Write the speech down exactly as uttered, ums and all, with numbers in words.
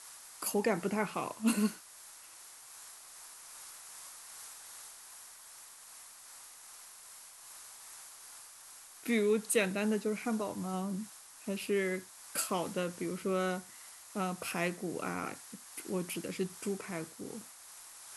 口感不太好。比如简单的就是汉堡吗？还是烤的，比如说呃排骨啊，我指的是猪排骨。